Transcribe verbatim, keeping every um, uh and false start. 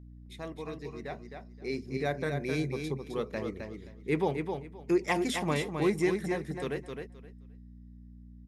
বিশাল বড় যে হীরা, এই হীরাটা নিয়েই হচ্ছে পুরো কাহিনী। এবং একই সময়ে ওই জেলখানার ভিতরে